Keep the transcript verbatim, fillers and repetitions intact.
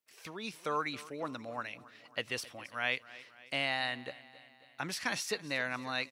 three thirty, four in the morning at this point, right? And I'm just kind of sitting there, and I'm like,